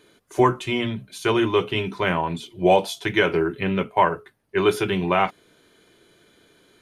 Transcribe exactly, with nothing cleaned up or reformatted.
Fourteen silly-looking clowns waltz together in the park, eliciting laughter.